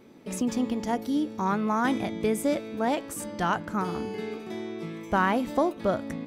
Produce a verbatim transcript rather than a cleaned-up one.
Lexington, Kentucky, online at visit lex dot com. Buy Folk Book,